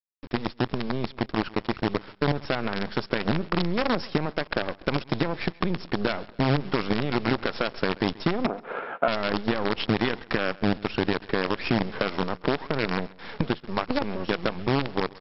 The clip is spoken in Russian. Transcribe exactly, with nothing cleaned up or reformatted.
ты действительно не испытываешь каких-либо эмоциональных состояний. Ну, примерно схема такая. Потому что я вообще, в принципе, да, тоже не люблю касаться этой темы. Я очень редко, не то что редко, я вообще не хожу на похороны. Ну, то есть максимум я там был, вот,